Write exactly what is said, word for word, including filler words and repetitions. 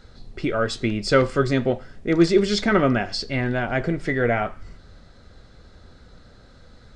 P R speed. So for example, it was it was just kind of a mess, and uh, I couldn't figure it out.